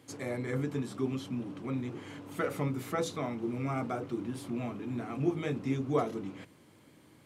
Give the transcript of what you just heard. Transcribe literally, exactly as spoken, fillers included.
and everything is going smooth. When the, from the first song, we know about to this one, the movement they go agony.